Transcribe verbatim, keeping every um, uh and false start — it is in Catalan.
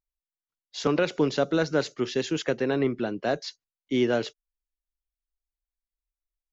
Són responsables dels processos que tenen implantats i dels